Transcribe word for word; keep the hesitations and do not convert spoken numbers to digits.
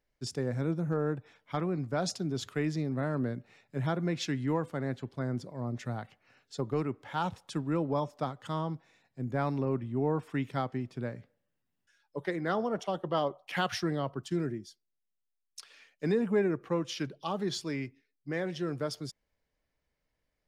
to stay ahead of the herd, how to invest in this crazy environment, and how to make sure your financial plans are on track. So go to path to real wealth dot com and download your free copy today. Okay, now I want to talk about capturing opportunities. An integrated approach should obviously manage your investments